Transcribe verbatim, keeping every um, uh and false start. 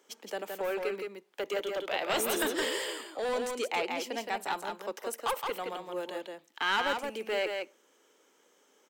mit einer Folge, mit, mit, bei der du dabei warst und, und die eigentlich für einen ganz anderen Podcast aufgenommen wurde. Aber die liebe